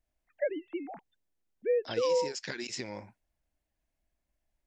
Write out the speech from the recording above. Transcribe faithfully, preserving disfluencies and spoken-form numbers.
Carísimo. De Ahí sí hecho, es carísimo.